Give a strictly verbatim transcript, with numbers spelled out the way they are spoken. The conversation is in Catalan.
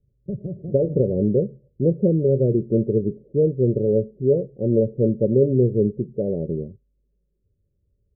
D'altra banda, no sembla haver-hi contradiccions en relació amb l'assentament més antic de l'àrea.